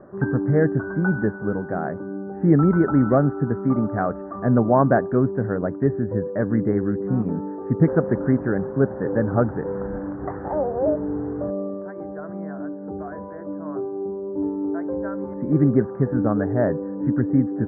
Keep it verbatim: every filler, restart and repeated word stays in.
to prepare to feed this little guy. She immediately runs to the feeding couch, and the wombat goes to her like this is his everyday routine. She picks up the creature and flips it, then hugs it. She even gives kisses on the head. She proceeds to